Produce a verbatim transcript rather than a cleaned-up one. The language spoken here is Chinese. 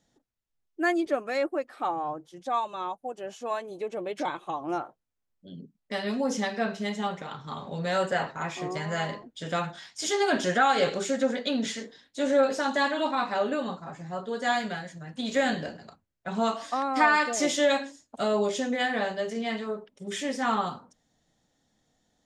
那你准备会考执照吗？或者说你就准备转行了？嗯，感觉目前更偏向转行，我没有在花时间在哦，执照上。其实那个执照也不是就是应试，就是像加州的话还有六门考试，还要多加一门什么地震的那个。然后哦，它其对，实呃，我身边人的经验就是不是像